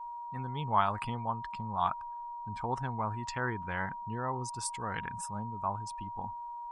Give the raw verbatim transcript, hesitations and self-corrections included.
In the meanwhile came one to King Lot, and told him while he tarried there, Nero was destroyed and slain with all his people.